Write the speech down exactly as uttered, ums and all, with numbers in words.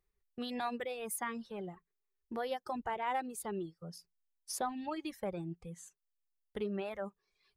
Mi nombre es Ángela. Voy a comparar a mis amigos. Son muy diferentes. Primero,